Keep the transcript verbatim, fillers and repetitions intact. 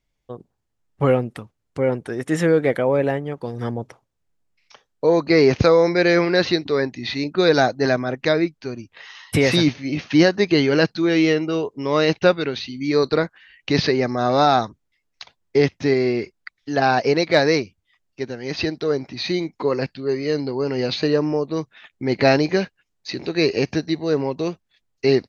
Pronto, pronto. Estoy seguro que acabó el año con una moto. Ok, esta bomber es una ciento veinticinco de la, de la marca Victory. Sí, Sí, esa. fí- fíjate que yo la estuve viendo, no esta, pero sí vi otra que se llamaba este, la N K D, que también es ciento veinticinco, la estuve viendo. Bueno, ya serían motos mecánicas. Siento que este tipo de motos, eh,